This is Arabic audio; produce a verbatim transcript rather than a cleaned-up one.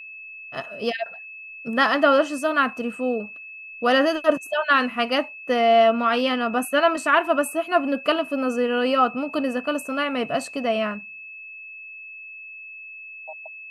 آه، يعني لا، انت متقدرش تستغنى عن التليفون، ولا تقدر تستغنى عن حاجات آه، معينة. بس انا مش عارفة، بس احنا بنتكلم في النظريات، ممكن الذكاء الاصطناعي ما يبقاش كده يعني.